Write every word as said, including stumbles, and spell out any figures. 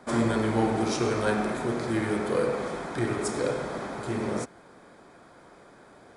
I na nivou države najprihvatljivija, to je Pirotska gimnazija.